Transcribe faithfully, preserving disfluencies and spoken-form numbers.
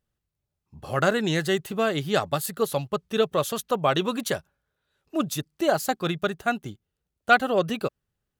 ଭଡ଼ାରେ ନିଆଯାଇଥିବା ଏହି ଆବାସିକ ସମ୍ପତ୍ତିର ପ୍ରଶସ୍ତ ବାଡ଼ି ବଗିଚା, ମୁଁ ଯେତେ ଆଶା କରିପାରିଥାନ୍ତି, ତା'ଠାରୁ ଅଧିକ!